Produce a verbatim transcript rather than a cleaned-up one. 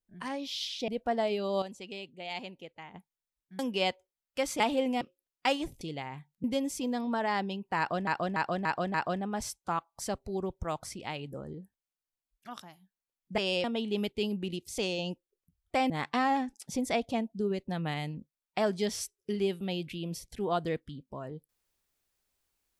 Mm. Ay, shit. Di pala yun. Sige, gayahin kita. Ang get, kasi dahil nga, ay sila, din sinang maraming tao na o na o na o na o na mas stuck sa puro proxy idol. Okay. Dahil may limiting belief saying, ten na, ah, since I can't do it naman, I'll just live my dreams through other people.